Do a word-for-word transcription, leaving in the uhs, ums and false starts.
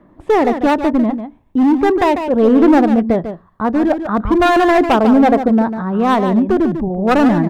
Tax അടയ്ക്കാത്തതിന് income tax raid നടന്നിട്ട് അതൊരു അഭിമാനമായി പറഞ്ഞു നടക്കുന്ന അയാൾ എന്തൊരു ബോറനാണ്.